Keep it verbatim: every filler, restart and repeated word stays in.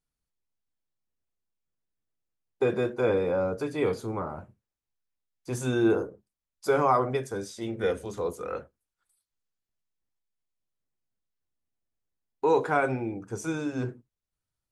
对对对，呃，最近有出嘛，就是最后他们变成新的复仇者。我有看，可是